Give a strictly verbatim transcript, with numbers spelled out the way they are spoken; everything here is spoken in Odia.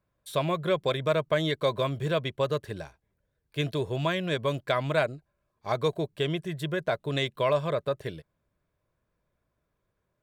ସମଗ୍ର ପରିବାର ପାଇଁ ଏକ ଗମ୍ଭୀର ବିପଦ ଥିଲା, କିନ୍ତୁ ହୁମାୟୁନ୍ ଏବଂ କାମ୍‌ରାନ୍ ଆଗକୁ କେମିତି ଯିବେ ତାକୁ ନେଇ କଳହରତ ଥିଲେ ।